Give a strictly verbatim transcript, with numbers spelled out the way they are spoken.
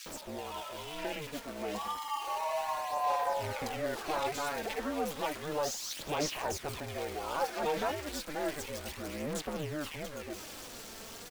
Getting different ways. You can hear Cloud nine. Everyone's like, you like, Splice has something going on. Well, not even just the American people, but you can hear people.